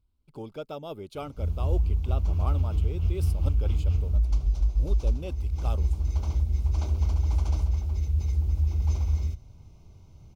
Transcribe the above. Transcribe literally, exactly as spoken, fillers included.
કોલકાતામાં વેચાણકર્તાઓ કેટલા દબાણમાં છે તે સહન કરી શકતો નથી. હું તેમને ધિક્કારું છું.